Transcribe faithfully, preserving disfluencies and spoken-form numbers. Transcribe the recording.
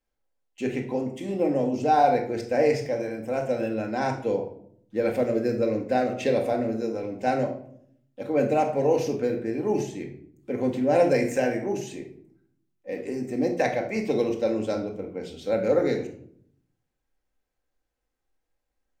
Cioè che continuano a usare questa esca dell'entrata nella NATO, gliela fanno vedere da lontano, ce la fanno vedere da lontano, è come un drappo rosso per, per i russi, per continuare ad aizzare i russi. Evidentemente ha capito che lo stanno usando per questo, sarebbe ora che